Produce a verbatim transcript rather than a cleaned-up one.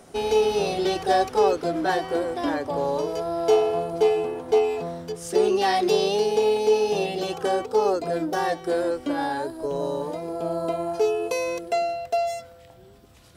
Likako gembako tako Senyani likako gembako kako